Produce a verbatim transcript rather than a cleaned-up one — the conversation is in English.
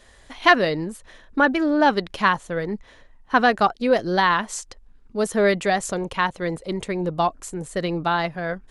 "Heavens, my beloved Catherine, have I got you at last?" was her address on Catherine's entering the box and sitting by her.